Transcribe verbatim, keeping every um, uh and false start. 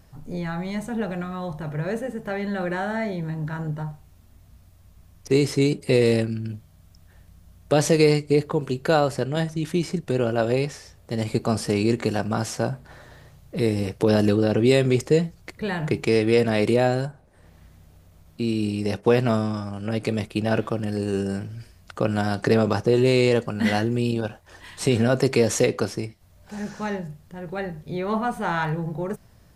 Y a mí eso es lo que no me gusta, pero a veces está bien lograda y me encanta. Sí, sí. em, pasa que, que es complicado, o sea, no es difícil, pero a la vez tenés que conseguir que la masa eh, pueda leudar bien, ¿viste? Claro, Que quede bien aireada. Y después no, no hay que mezquinar con el, con la crema pastelera, con el almíbar. Si no, te queda seco, sí. tal cual, tal cual. ¿Y vos vas a algún curso?